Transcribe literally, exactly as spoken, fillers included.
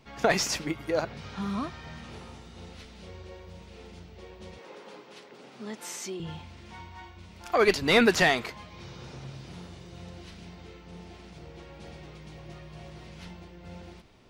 Nice to meet ya. Huh? Let's see. Oh, we get to name the tank.